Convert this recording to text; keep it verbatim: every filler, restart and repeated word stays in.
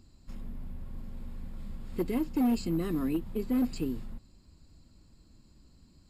The destination memory is empty.